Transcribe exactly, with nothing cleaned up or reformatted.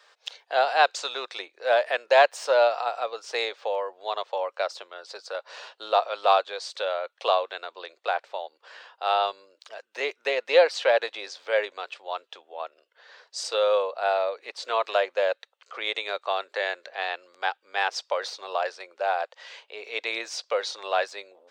Uh, absolutely, uh, and that's uh, I I would say for one of our customers, it's a la- largest uh, cloud enabling platform. Um, they, they their strategy is very much one to one, so uh, it's not like that creating a content and ma- mass personalizing that. I- It is personalizing